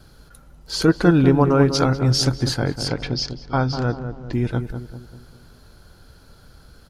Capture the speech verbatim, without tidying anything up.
Certain limonoids are insecticides such as "Azadirachta".